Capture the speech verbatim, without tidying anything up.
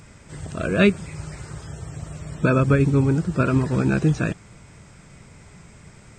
Alright. Bababain ko muna to para makuha natin sayang.